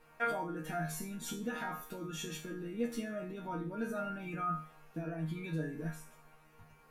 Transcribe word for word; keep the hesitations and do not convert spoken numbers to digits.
قابل تحسین صعود هفتاد و شش پله‌ای تیم ملی والیبال زنان ایران در رنکینگ جدید است.